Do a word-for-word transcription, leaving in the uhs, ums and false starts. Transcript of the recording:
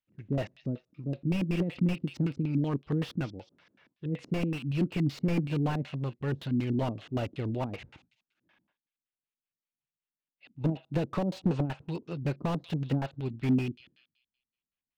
Yes, but but maybe let's make it something more personable. Let's say you can save the life of a person you love, like your wife, but the cost of that w- the cost of that would be